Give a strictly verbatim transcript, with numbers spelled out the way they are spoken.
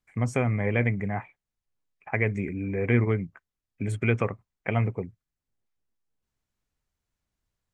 مثلا ميلان الجناح، الحاجات دي، الرير وينج، السبليتر، الكلام ده كله.